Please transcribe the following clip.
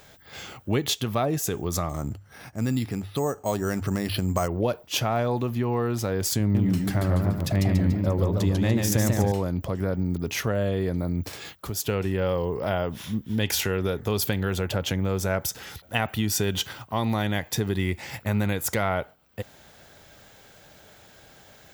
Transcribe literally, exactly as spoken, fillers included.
which device it was on, and then you can sort all your information by what child of yours. I assume you mm-hmm. kind of obtain a little D N A sample and plug that into the tray, and then Qustodio uh, makes sure that those fingers are touching those apps, app usage, online activity, and then it's got